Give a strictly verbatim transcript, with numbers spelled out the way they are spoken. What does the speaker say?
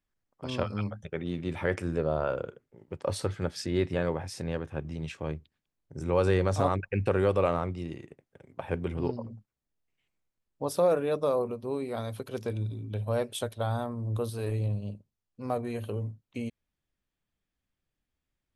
عشان أنا امم. المزيكا دي دي الحاجات اللي بقى بتأثر في نفسيتي يعني، وبحس ان هي بتهديني شوية. اللي هو زي مثلا اه. عندك انت الرياضة، لا انا عندي بحب الهدوء أكتر. امم. وسواء الرياضة أو الهدوء، يعني فكرة ال- الهوايات بشكل عام جزء يعني ما بيخ...